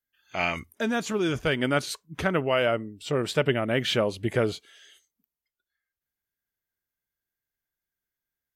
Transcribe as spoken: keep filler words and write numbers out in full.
Um, and that's really the thing. And that's kind of why I'm sort of stepping on eggshells, because